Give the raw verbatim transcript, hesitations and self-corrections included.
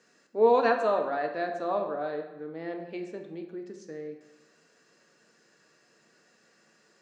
"Oh, that's all right, that's all right," the man hastened meekly to say.